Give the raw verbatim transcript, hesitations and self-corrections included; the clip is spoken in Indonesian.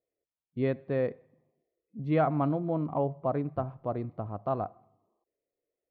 yete jia manumun au parintah-parintah hatala.